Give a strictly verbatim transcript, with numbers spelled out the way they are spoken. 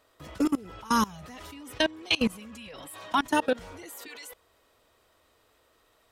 Ooh, ah, that feels amazing deals. On top of this food is